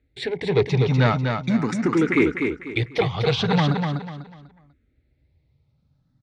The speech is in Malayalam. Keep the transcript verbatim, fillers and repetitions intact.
ക്ഷണത്തിന് വെച്ചിരിക്കുന്ന ഈ വസ്തുക്കളൊക്കെ എത്ര ആകർഷകമാണ്.